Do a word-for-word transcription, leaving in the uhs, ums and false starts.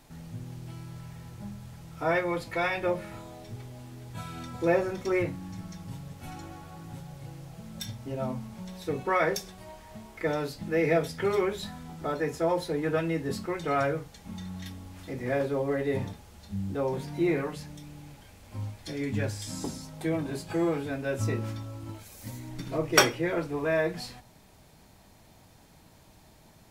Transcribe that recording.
I was kind of pleasantly, you know, surprised, because they have screws, but it's also, you don't need the screwdriver. It has already those ears, and you just turn the screws and that's it. Okay, here's the legs.